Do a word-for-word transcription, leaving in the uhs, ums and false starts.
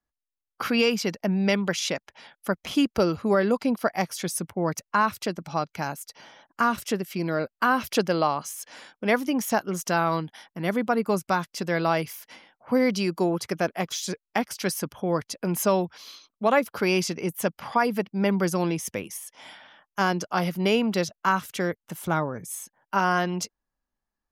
created a membership for people who are looking for extra support after the podcast, after the funeral, after the loss, when everything settles down and everybody goes back to their life. Where do you go to get that extra extra support? And so what I've created, it's a private members only space, and I have named it After the Flowers. And